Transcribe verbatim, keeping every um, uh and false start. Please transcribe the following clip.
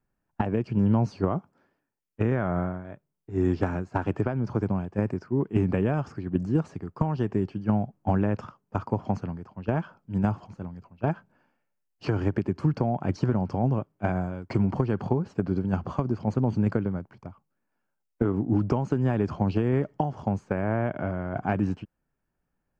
avec une immense joie. Et, euh, et ça n'arrêtait pas de me trotter dans la tête et tout. Et d'ailleurs, ce que j'ai oublié de dire, c'est que quand j'étais étudiant en lettres, parcours français langue étrangère, mineur français langue étrangère, je répétais tout le temps, à qui veut l'entendre, euh, que mon projet pro, c'était de devenir prof de français dans une école de mode plus tard. Euh, ou d'enseigner à l'étranger, en français, euh, à des étudiants.